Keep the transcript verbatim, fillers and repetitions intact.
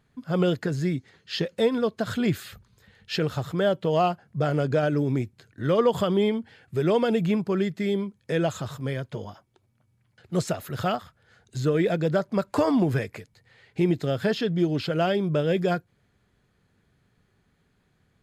המרכזי שאין לו תחליף של חכמי התורה בהנהגה הלאומית. לא לוחמים ולא מנהיגים פוליטיים, אלא חכמי התורה. נוסף לכך, זוהי אגדת מקום מובהקת. היא מתרחשת בירושלים ברגע